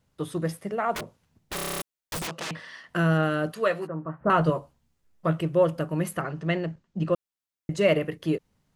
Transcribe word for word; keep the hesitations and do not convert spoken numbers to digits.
superstellato. Che, uh, tu hai avuto un passato qualche volta come stuntman di cose leggere, perché